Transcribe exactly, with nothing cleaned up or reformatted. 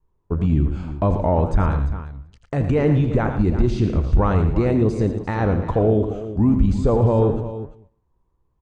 review of all time. Again, you've got the addition of Bryan Danielson, Adam Cole, Ruby Soho,